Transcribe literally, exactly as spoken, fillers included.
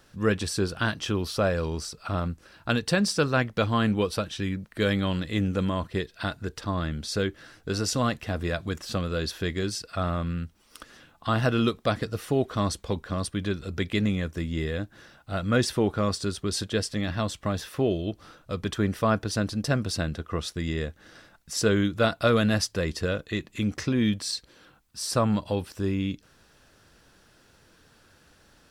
registers actual sales, um, and it tends to lag behind what's actually going on in the market at the time. So there's a slight caveat with some of those figures. Um, I had a look back at the forecast podcast we did at the beginning of the year. Uh, most forecasters were suggesting a house price fall of between five percent and ten percent across the year. So that O N S data, it includes some of the